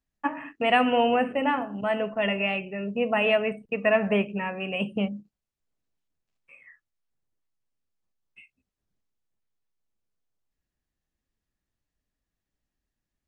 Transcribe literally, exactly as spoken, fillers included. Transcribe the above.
मेरा मोमो से ना मन उखड़ गया एकदम कि भाई अब इसकी तरफ देखना भी नहीं है।